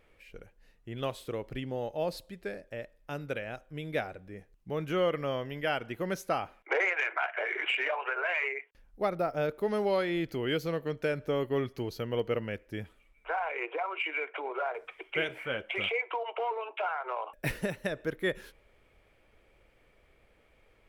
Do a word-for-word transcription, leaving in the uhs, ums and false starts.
Il nostro primo ospite è Andrea Mingardi. Buongiorno Mingardi, come sta? Bene, ma eh, scegliamo da lei? Guarda, eh, come vuoi tu, io sono contento col tu, se me lo permetti. Dai, diamoci del tu, dai. Perfetto. Ti, ti sento un po' lontano. Perché